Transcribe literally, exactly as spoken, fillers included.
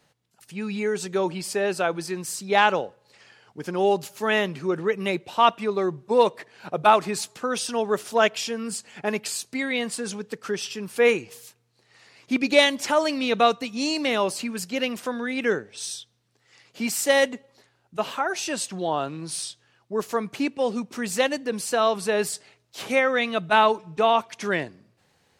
A few years ago, he says, I was in Seattle with an old friend who had written a popular book about his personal reflections and experiences with the Christian faith. He began telling me about the emails he was getting from readers. He said the harshest ones were from people who presented themselves as caring about doctrine.